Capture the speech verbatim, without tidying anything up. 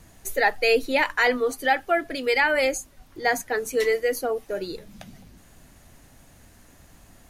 Estrategia al mostrar por primera vez las canciones de su autoría.